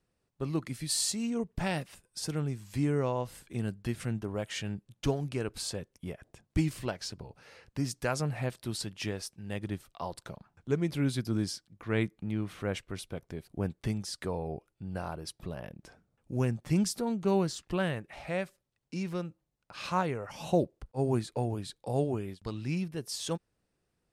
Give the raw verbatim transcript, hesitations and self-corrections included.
But look, if you see your path suddenly veer off in a different direction, don't get upset yet. Be flexible. This doesn't have to suggest negative outcome. Let me introduce you to this great new fresh perspective when things go not as planned. When things don't go as planned, have even higher hope. Always, always, always believe that some